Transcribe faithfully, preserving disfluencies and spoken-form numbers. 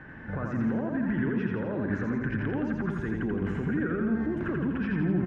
Quase nove bilhões de dólares, aumento de doze por cento ano sobre ano, com os produtos de nuvem.